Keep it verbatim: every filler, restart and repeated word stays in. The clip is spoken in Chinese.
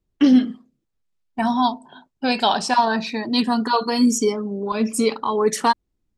然后特别搞笑的是，那双高跟鞋磨脚，我穿。